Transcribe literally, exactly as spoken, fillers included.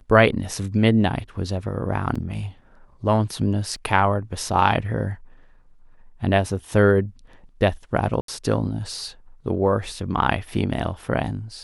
Brightness of midnight was ever around me. Lonesomeness cowered beside her, and as a third death-rattled stillness, the worst of my female friends.